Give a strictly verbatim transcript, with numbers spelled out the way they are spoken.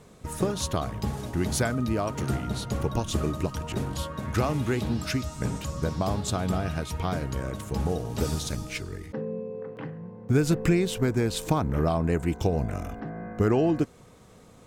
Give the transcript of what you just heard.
First time to examine the arteries for possible blockages. Groundbreaking treatment that Mount Sinai has pioneered for more than a century. There's a place where there's fun around every corner, where all the